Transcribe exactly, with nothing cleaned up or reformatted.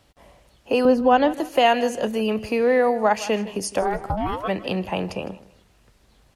He was one of the founders of the Imperial Russian historical movement in painting.